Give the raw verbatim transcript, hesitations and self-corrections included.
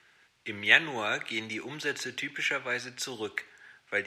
Im Januar gehen die Umsätze typischerweise zurück, weil